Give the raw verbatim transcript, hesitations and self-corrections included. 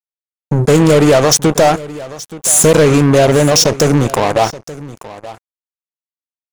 Behin hori adostuta, zer egin behar den oso teknikoa da.